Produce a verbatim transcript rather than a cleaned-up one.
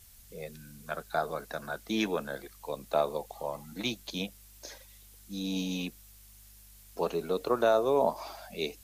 en mercado alternativo, en el contado con liqui. Y por el otro lado, este,